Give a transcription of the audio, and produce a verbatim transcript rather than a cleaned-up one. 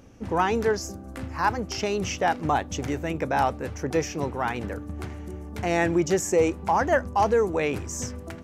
Grinders haven't changed that much if you think about the traditional grinder. And we just say, are there other ways